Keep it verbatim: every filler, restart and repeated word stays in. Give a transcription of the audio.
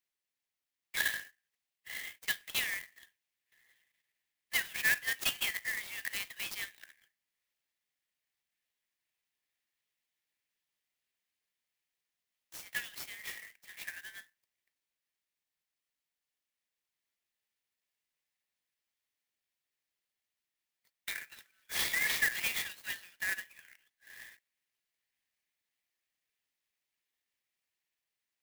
想骗人呢。那有啥比较经典的日剧可以推荐我的吗？极道鲜师讲啥的呢？诗是黑社会老大的女儿吗？